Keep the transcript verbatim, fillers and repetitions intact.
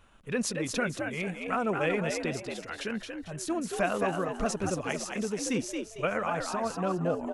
It instantly turned from me, ran away in a state of distraction, and soon fell over a precipice of ice into the sea, where I saw it no more.